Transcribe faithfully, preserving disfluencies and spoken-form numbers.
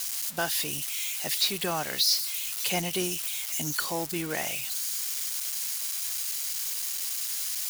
Buffy have two daughters, Kennedy and Colby Ray.